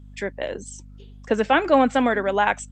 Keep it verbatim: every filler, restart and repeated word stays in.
trip is. Because if I'm going somewhere to relax,